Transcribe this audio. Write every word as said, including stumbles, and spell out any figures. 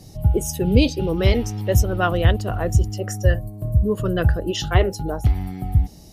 ist für mich im Moment die bessere Variante, als sich Texte nur von der K I schreiben zu lassen.